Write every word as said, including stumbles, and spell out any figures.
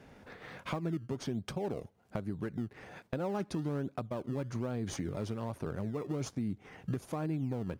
How many books in total have you written? And I'd like to learn about what drives you as an author and what was the defining moment